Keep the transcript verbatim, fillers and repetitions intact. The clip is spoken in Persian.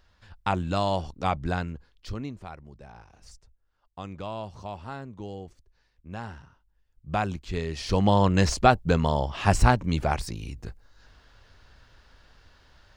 الله قبلا چنین فرموده است. آنگاه خواهند گفت نه، بلکه شما نسبت به ما حسد می‌ورزید.